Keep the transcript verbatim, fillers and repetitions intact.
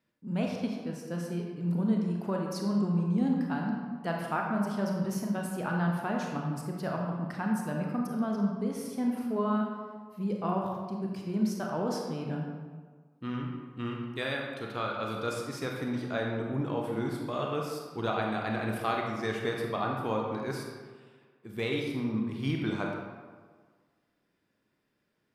mächtig ist, dass sie im Grunde die Koalition dominieren kann, dann fragt man sich ja so ein bisschen, was die anderen falsch machen. Es gibt ja auch noch einen Kanzler. Mir kommt es immer so ein bisschen vor, wie auch die bequemste Ausrede. Mhm, mhm. Ja, ja, total. Also das ist ja, finde ich, ein unauflösbares oder eine, eine, eine Frage, die sehr schwer zu beantworten ist. Welchen Hebel hat